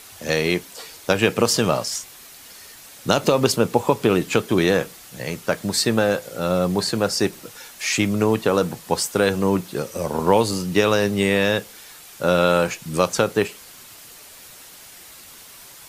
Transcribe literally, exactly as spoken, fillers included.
Hej. Takže prosím vás, na to, aby sme pochopili, čo tu je, hej, tak musíme, uh, musíme si všimnúť alebo postrehnúť rozdelenie uh, dvadsiatej